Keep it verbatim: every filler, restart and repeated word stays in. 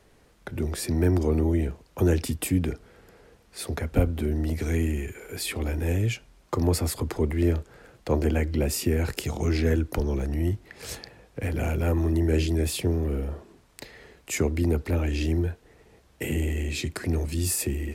que donc ces mêmes grenouilles en altitude sont capables de migrer sur la neige, commencent à se reproduire dans des lacs glaciaires qui regèlent pendant la nuit. Et là, là mon imagination euh, turbine à plein régime et j'ai qu'une envie, c'est,